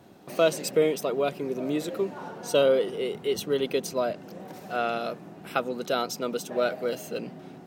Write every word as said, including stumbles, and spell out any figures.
First experience like working with a musical, so it, it's really good to like uh, have all the dance numbers to work with, and